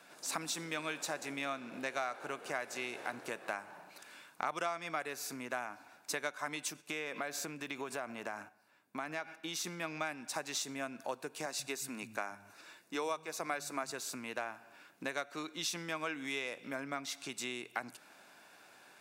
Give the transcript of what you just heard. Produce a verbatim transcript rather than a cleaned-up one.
삼십 명을 찾으면 내가 그렇게 하지 않겠다. 아브라함이 말했습니다. 제가 감히 주께 말씀드리고자 합니다. 만약 이십 명만 찾으시면 어떻게 하시겠습니까? 여호와께서 말씀하셨습니다. 내가 그 이십 명을 위해 멸망시키지 않겠다.